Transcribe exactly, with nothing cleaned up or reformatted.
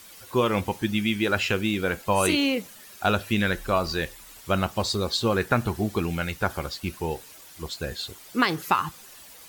corre un po' più di vivi e lascia vivere, poi sì. alla fine le cose vanno a posto da sole, tanto comunque l'umanità farà schifo lo stesso. Ma infatti